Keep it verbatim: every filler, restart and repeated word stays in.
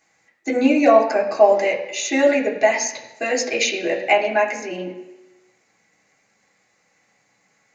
The New Yorker called it surely the best first issue of any magazine.